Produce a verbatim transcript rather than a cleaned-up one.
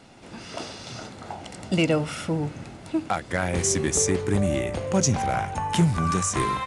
Little Fool. H S B C Premier. Pode entrar, que o mundo é seu.